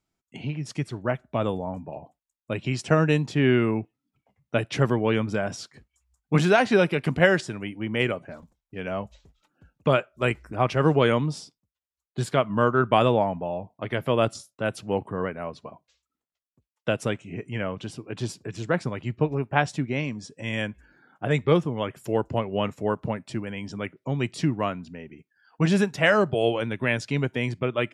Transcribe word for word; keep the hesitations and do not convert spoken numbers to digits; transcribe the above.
he just gets wrecked by the long ball. Like he's turned into like Trevor Williams-esque, which is actually like a comparison we, we made of him, you know? But like how Trevor Williams just got murdered by the long ball. Like I feel that's that's Will Crowe right now as well. That's like, you know, just it just it just wrecks him. Like you put the past two games, and I think both of them were like four point one, four point two innings, and like only two runs maybe, which isn't terrible in the grand scheme of things. But like